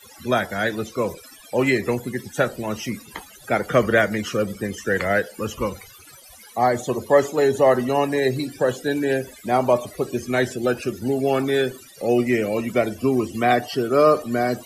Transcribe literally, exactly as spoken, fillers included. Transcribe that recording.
black, all right? Let's go. Oh, yeah, don't forget the Teflon sheet. Got to cover that, make sure everything's straight, all right? Let's go. All right, so the first layer is already on there, heat pressed in there. Now I'm about to put this nice electric glue on there. Oh, yeah, all you got to do is match it up, match